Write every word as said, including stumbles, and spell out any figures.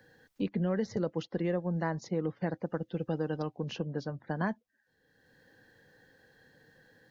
Ignore si la posterior abundància i l'oferta pertorbadora del consum desenfrenat